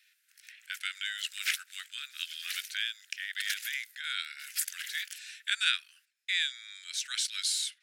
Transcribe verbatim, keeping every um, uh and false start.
F M News one hundred point one, eleven ten K B N D. Good morning to you. And now, in the Stressless